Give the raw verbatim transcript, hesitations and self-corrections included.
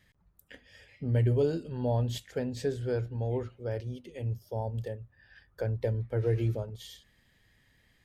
Medieval monstrances were more varied in form than contemporary ones.